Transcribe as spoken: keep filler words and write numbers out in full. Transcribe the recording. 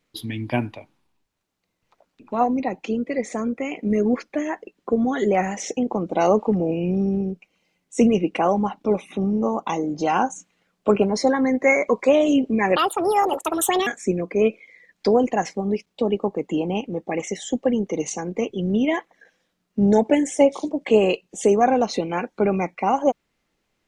Pues me encanta. Wow, mira, qué interesante. Me gusta cómo le has encontrado como un significado más profundo al jazz, porque no solamente, ok, me agrada el sonido, me gusta cómo suena, sino que todo el trasfondo histórico que tiene me parece súper interesante. Y mira, no pensé como que se iba a relacionar, pero me acabas de